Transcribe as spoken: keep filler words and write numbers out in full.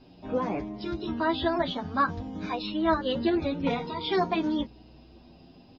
Drive 究竟发生了什么？还需要研究人员将设备密